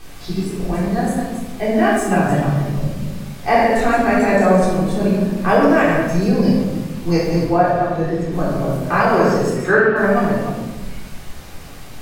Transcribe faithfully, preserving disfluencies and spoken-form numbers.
She disappointed us, and that's not that hard. At the time, by the time I was twenty, I was not dealing with what the disappointment was. I was just hurt for a moment.